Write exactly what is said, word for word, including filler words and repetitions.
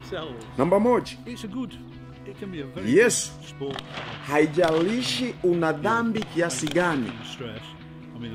Namba moja. Yesu, haijalishi una dhambi kiasi gani,